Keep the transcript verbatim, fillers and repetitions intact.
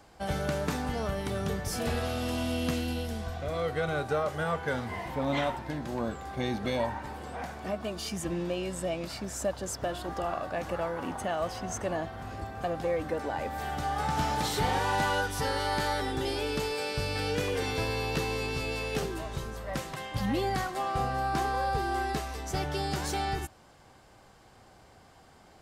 Oh, gonna adopt Malcolm. Filling out the paperwork. Pays bail. I think she's amazing. She's such a special dog. I could already tell. She's gonna have a very good life. Shelter me. She's ready. Give me that one second chance.